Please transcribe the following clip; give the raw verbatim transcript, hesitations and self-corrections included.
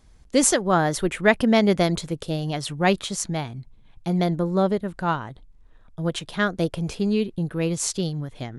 This it was which recommended them to the king as righteous men, and men beloved of God, on which account they continued in great esteem with him.